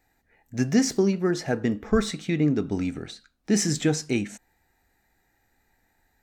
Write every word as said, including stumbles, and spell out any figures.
The disbelievers have been persecuting the believers. This is just a